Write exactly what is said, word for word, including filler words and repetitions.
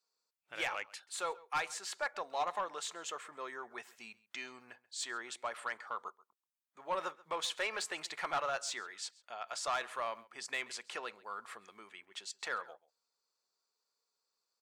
that yeah, I liked. So I suspect a lot of our listeners are familiar with the Dune series by Frank Herbert. One of the most famous things to come out of that series, uh, aside from his name is a killing word from the movie, which is terrible,